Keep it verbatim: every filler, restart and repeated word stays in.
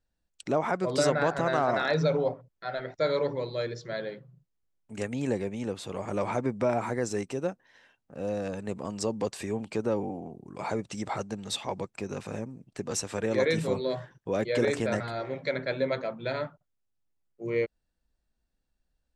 لو حابب والله انا تظبطها انا انا انا. عايز اروح، انا محتاج اروح والله الاسماعيليه. جميلة جميلة بصراحة، لو حابب بقى حاجة زي كده آه نبقى نظبط في يوم كده، ولو حابب تجيب حد من اصحابك كده فاهم، تبقى سفرية يا ريت لطيفة. والله. يا واكلك ريت، هناك. انا ممكن اكلمك قبلها.